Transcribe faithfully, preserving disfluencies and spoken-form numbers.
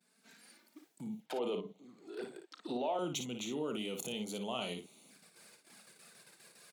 for the large majority of things in life,